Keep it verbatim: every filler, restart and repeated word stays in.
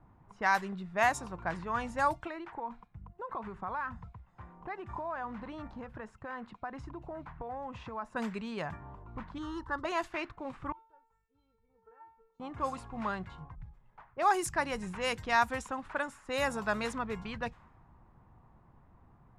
Apreciado em diversas ocasiões é o clericô. Nunca ouviu falar? Clericô é um drink refrescante parecido com o ponche ou a sangria, porque também é feito com frutas e vinho branco, tinto ou espumante. Eu arriscaria dizer que é a versão francesa da mesma bebida